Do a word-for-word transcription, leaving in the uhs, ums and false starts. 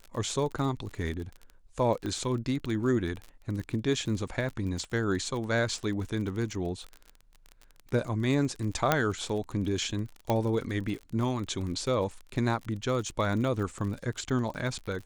are so complicated, thought is so deeply rooted, and the conditions of happiness vary so vastly with individuals, that a man's entire soul condition, although it may be known to himself, cannot be judged by another from the external aspect